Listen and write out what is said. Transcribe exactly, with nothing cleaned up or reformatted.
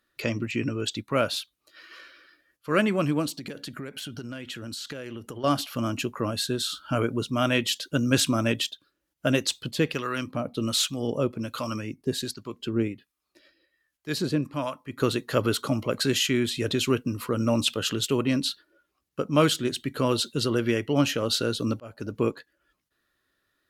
Cambridge University Press. For anyone who wants to get to grips with the nature and scale of the last financial crisis, how it was managed and mismanaged, and its particular impact on a small open economy, this is the book to read. This is in part because it covers complex issues, yet is written for a non-specialist audience, but mostly it's because, as Olivier Blanchard says on the back of the book,